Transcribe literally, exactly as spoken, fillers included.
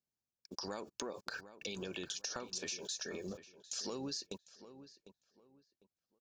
Grout Brook, a noted trout fishing stream, flows in flows in flows in flows